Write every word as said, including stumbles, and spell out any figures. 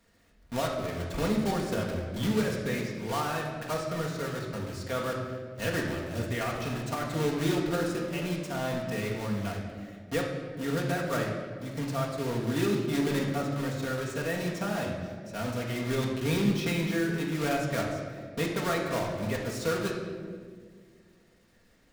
Luckily, with twenty-four seven U S based live customer service from Discover, everyone has the option to talk to a real person anytime, day or night. Yep, you heard that right. You can talk to a real human in customer service at any time. Sounds like a real game changer if you ask us. Make the right call and get the service